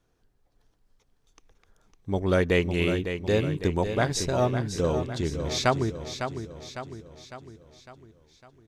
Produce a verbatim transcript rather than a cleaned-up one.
Một lời đề nghị đến từ một bác sư âm độ chừng sáu mươi.